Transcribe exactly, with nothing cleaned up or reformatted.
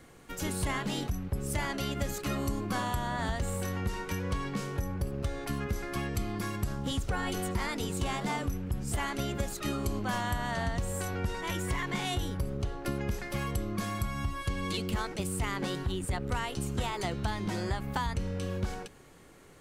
To Sammy, Sammy the school bus. He's bright and he's yellow, Sammy the school bus. Hey Sammy! You can't miss Sammy, he's a bright yellow bundle of fun.